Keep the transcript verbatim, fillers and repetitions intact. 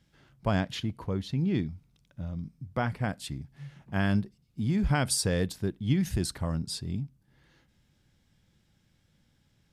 by actually quoting you, um, back at you. And you have said that youth is currency.